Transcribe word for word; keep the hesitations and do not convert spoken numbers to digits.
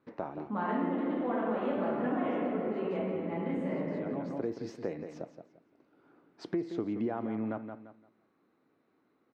tali. மறந்து விட்டுட்டு போன பைய பத்திரமா எடுத்து கொடுக்குறீங்க. நன்றி sir. La nostra esistenza. Spesso viviamo in una